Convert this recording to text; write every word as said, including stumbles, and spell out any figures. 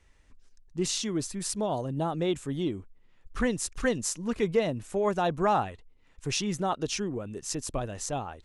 This shoe is too small and not made for you. Prince, prince, look again for thy bride, for she's not the true one that sits by thy side.